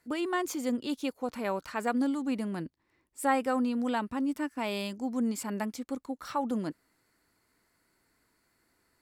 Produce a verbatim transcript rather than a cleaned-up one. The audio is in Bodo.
बै मानसिजों एखे खथायाव थाजाबनो लुबैदोंमोन, जाय गावनि मुलाम्फानि थाखाय गुबुननि सानदांथिफोरखौ खावदोंमोन!